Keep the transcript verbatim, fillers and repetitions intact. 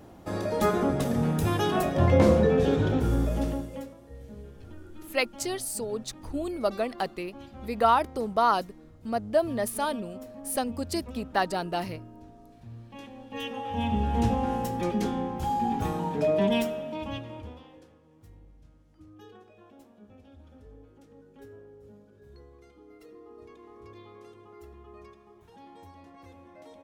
Fracture, ਸੋਜ, ਖੂਨ ਵਗਣ ਅਤੇ ਵਿਗਾੜ ਤੋਂ ਬਾਅਦ ਮੱਧਮ ਨਸਾਂ ਨੂੰ ਸੰਕੁਚਿਤ ਕੀਤਾ ਜਾਂਦਾ ਹੈ।